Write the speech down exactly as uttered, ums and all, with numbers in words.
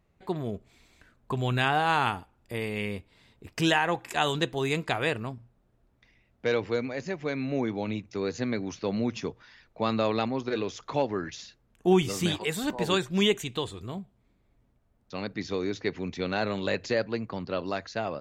como, como nada eh, claro a dónde podían caber, ¿no? Pero fue, ese fue muy bonito, ese me gustó mucho. Cuando hablamos de los covers. Uy, sí, esos episodios covers. Muy exitosos, ¿no? Son episodios que funcionaron. Led Zeppelin contra Black Sabbath.